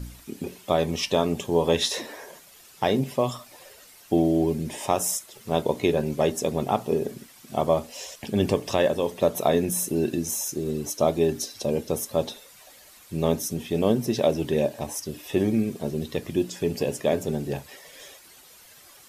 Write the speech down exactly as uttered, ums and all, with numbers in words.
beim Sternentor recht einfach und fast, na okay, dann weicht es irgendwann ab, äh, aber in den Top drei, also auf Platz eins äh, ist äh, Stargate Director's Cut neunzehnhundertvierundneunzig, also der erste Film, also nicht der Pilotfilm zur S G eins, sondern der